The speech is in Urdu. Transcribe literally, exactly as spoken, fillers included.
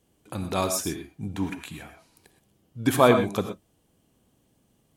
انداز سے دور کیا۔ دفاع مقدس